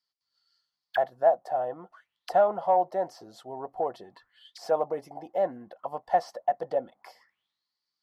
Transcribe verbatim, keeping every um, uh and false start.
At that time, town hall dances were reported, celebrating the end of a pest epidemic.